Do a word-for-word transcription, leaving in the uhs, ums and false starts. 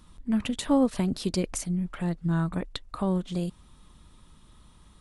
"Not at all, thank you, Dixon," replied Margaret, coldly.